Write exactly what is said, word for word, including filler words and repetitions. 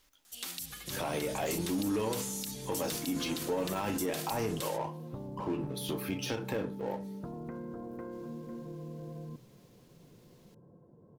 Kai ainulo povas iĝi bona je ajno kun sufiĉa tempo.